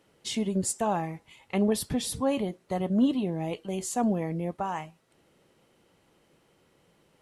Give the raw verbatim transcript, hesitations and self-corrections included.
shooting star and was persuaded that a meteorite lay somewhere nearby.